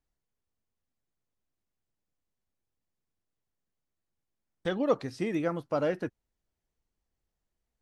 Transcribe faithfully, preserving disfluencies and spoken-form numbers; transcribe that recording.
Seguro que sí, digamos, para este